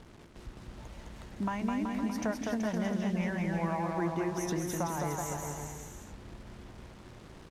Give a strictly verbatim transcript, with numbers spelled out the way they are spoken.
Mining, construction, and engineering were all reduced in size.